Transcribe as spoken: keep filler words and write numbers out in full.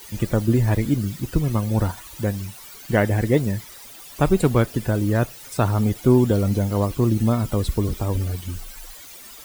yang kita beli hari ini itu memang murah dan nggak ada harganya. Tapi coba kita lihat saham itu dalam jangka waktu lima atau sepuluh tahun lagi.